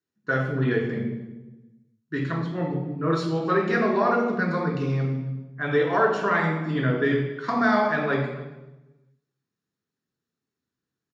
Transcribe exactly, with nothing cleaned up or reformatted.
definitely, I think, becomes more m noticeable, but again, a lot of it depends on the game, and they are trying you know, they've come out and, like